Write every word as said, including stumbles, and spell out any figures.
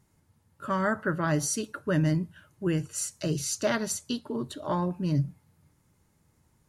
Kaur provides Sikh women with a status equal to all men.